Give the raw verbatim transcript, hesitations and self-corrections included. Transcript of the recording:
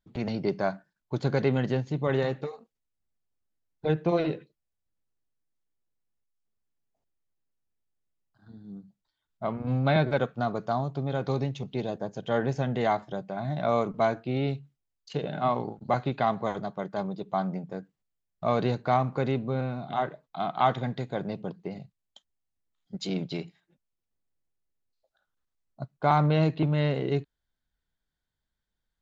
छुट्टी नहीं देता। कुछ अगर इमरजेंसी पड़ जाए तो फिर तो हम्म, अब मैं अगर अपना बताऊं तो मेरा दो दिन छुट्टी रहता है, सैटरडे संडे ऑफ रहता है, और बाकी छः अ, बाकी काम करना पड़ता है मुझे पाँच दिन तक। और यह काम करीब आठ आठ घंटे करने पड़ते हैं। जी जी। काम यह है कि मैं एक